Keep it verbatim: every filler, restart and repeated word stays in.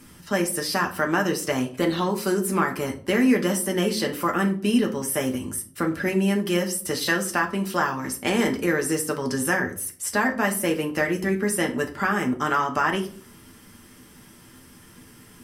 place to shop for Mother's Day, then Whole Foods Market. They're your destination for unbeatable savings. From premium gifts to show-stopping flowers and irresistible desserts. Start by saving thirty-three percent with Prime on all body